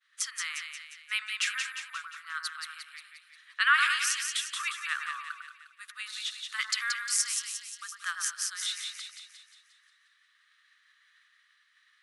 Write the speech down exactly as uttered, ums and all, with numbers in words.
It's a name, namely tremble when pronounced by Henry, and I hasten to quit Matlock, with which that terrible scene was thus associated.